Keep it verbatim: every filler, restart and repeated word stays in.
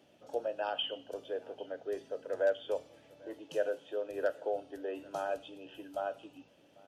come nasce un progetto come questo, attraverso le dichiarazioni, i racconti, le immagini, i filmati di